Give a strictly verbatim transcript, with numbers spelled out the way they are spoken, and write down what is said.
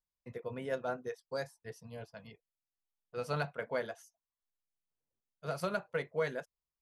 entre comillas, van después del Señor de los Anillos. O sea, son las precuelas. O sea, son las precuelas